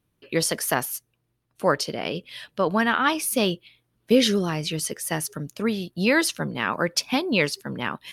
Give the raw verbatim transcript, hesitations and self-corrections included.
your success for today. But when I say visualize your success from three years from now or ten years from now,